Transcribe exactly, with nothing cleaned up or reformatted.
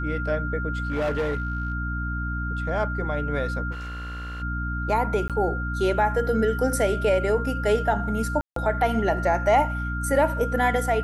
ये टाइम पे कुछ किया जाए? कुछ है आपके माइंड में ऐसा कुछ? यार देखो, ये बात तो तुम बिल्कुल सही कह रहे हो कि कई कंपनीज को बहुत टाइम लग जाता है सिर्फ इतना डिसाइड